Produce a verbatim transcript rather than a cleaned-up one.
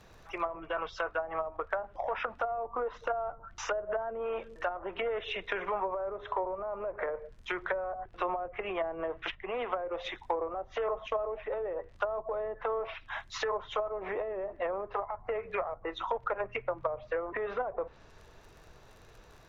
مامزان و سەردانیمان بکەن. خۆشم تاوەکو ئێستا سەردانی تاقیگەیەکی توشبوون بە ڤایرۆسی کۆڕۆنام نەکرد، چونکە تۆمارکردنی یان پشکنینی ڤایرۆسی کۆڕۆنا سێ ڕۆژ چوار ڕۆژی ئەوێ، تاوەکو ئەوێتەوەش سێ ڕۆژ چوار ڕۆژی ئەوێ، ئێمە تۆ هەفتەیەک دوو هەفتەی خۆ کەرەنتیکەم باشترە و پێویست ناکەم.